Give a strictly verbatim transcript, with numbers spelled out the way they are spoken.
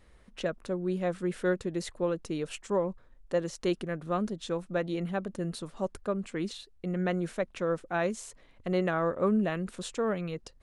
chapter we have referred to this quality of straw that is taken advantage of by the inhabitants of hot countries in the manufacture of ice and in our own land for storing it.